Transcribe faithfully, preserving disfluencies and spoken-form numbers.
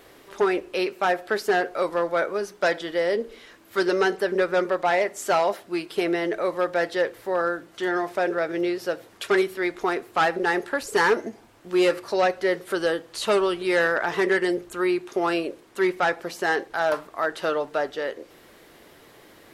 point eight five percent over what was budgeted. For the month of November by itself, we came in over budget for general fund revenues of twenty-three point five nine percent. We have collected for the total year one hundred three point three five percent of our total budget.